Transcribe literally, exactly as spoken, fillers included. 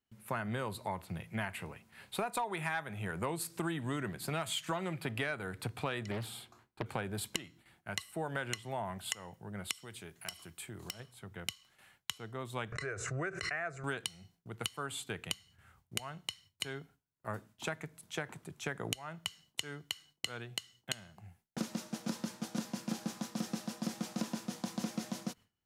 Flam mills alternate naturally. So that's all we have in here, those three rudiments. And I strung them together to play this, to play this beat. That's four measures long, so we're going to switch it after two, right? So, go, so it goes like this, with as written, with the first sticking. One, two, or check it, check it, check it. One, two, ready, and.